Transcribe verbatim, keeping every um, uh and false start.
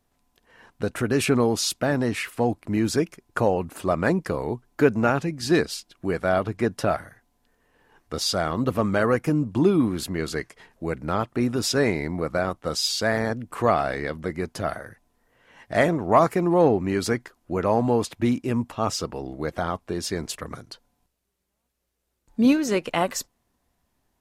The traditional Spanish folk music, called flamenco, could not exist without a guitar. The sound of American blues music would not be the same without the sad cry of the guitar. And rock and roll music would almost be impossible without this instrument. Music expert